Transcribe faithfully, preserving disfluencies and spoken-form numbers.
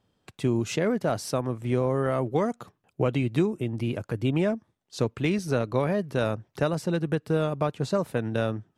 to share with us some of your uh, work. What do you do in the academia? So please uh, go ahead, uh, tell us a little bit uh, about yourself and um,